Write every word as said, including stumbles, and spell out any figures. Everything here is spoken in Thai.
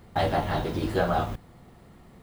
iPad หายไปกี่เครื่องแล้ว